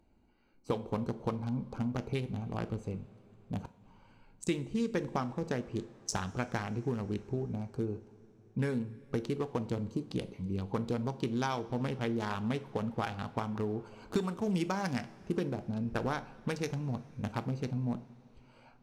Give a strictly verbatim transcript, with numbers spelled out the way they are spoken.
ส่งผลกับคนทั้งทั้งประเทศนะ ร้อยเปอร์เซ็นต์ นะครับสิ่งที่เป็นความเข้าใจผิดสามประการที่คุณอวิทย์พูดนะคือหนึ่งไปคิดว่าคนจนขี้เกียจอย่างเดียวคนจนเพราะกินเหล้าเพราะไม่พยายามไม่ขวนขวายหาความรู้คือมันคงมีบ้างอ่ะที่เป็นแบบนั้นแต่ว่าไม่ใช่ทั้งหมดนะครับไม่ใช่ทั้งหมด